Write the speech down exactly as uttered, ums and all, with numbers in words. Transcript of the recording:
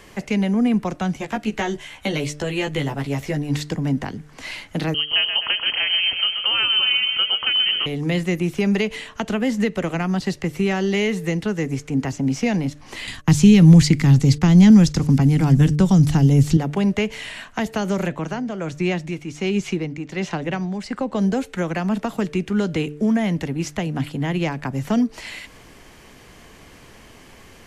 tienen una importancia capital en la historia de la variación instrumental. En radio... el mes de diciembre a través de programas especiales dentro de distintas emisiones. Así, en Músicas de España, nuestro compañero Alberto González Lapuente ha estado recordando los días dieciséis y veintitrés al gran músico con dos programas bajo el título de Una entrevista imaginaria a Cabezón.